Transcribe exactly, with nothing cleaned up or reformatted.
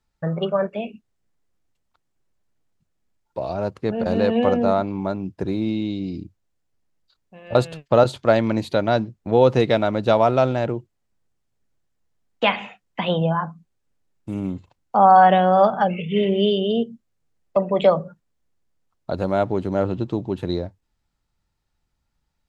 मंत्री कौन थे? भारत के पहले हम्म। प्रधानमंत्री, फर्स्ट हम्म, फर्स्ट प्राइम मिनिस्टर ना, वो थे, क्या नाम है, जवाहरलाल नेहरू। क्या? सही जवाब। हम्म। और अ, अभी तुम पूछो। अच्छा मैं पूछूं, मैं सोचू तू पूछ रही है।